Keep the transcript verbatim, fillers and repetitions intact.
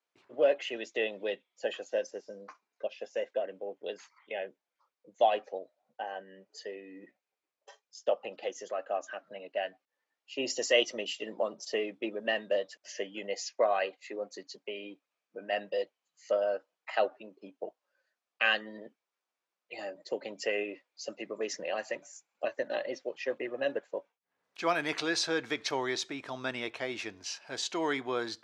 work she was doing with social services and Gloucester Safeguarding Board was, you know, vital um, to stopping cases like ours happening again. She used to say to me she didn't want to be remembered for Eunice Fry. She wanted to be remembered for helping people. And, you know, talking to some people recently, I think I think that is what she'll be remembered for. Joanna Nicholas heard Victoria speak on many occasions. Her story was